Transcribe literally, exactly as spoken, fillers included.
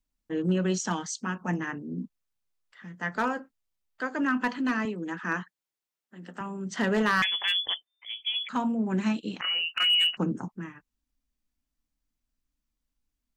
หรือมี resource มากกว่านั้นค่ะแต่ก็ก็กำลังพัฒนาอยู่นะคะมันก็ต้องใช้เวลาข้อมูลให้ เอ ไอ ผลออกมา